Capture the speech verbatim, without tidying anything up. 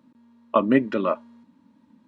Amygdala.